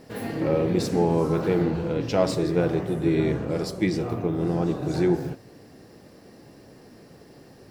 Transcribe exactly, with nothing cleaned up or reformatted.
Mi smo v tem času izvedli tudi razpis za tako imenovani poziv